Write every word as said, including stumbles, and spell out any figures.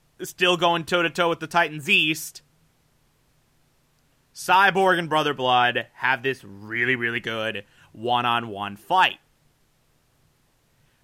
still going toe-to-toe with the Titans East. Cyborg and Brother Blood have this really, really good one-on-one fight.